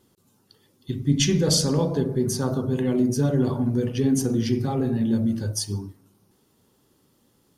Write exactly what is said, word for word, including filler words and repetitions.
Il P C da salotto è pensato per realizzare la convergenza digitale nelle abitazioni.